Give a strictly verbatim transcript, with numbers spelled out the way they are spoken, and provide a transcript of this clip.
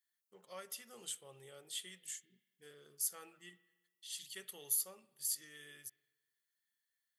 Yok, I T danışmanlığı yani şeyi düşün. Ee, sen bir şirket olsan,